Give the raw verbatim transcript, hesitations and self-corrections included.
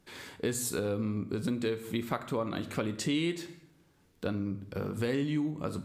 Es ähm, sind äh, wie Faktoren eigentlich Qualität, dann äh, Value, also